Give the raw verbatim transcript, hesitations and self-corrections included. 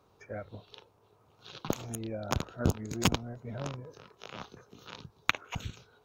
Chapel. The uh, art museum right behind it.